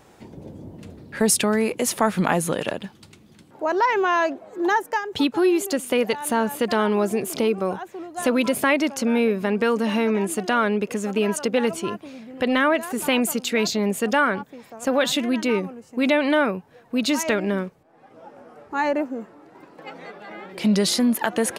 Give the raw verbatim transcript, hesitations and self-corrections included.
Her story is far from isolated. People used to say that South Sudan wasn't stable, so we decided to move and build a home in Sudan because of the instability. But now it's the same situation in Sudan. So what should we do? We don't know. We just don't know. Conditions at this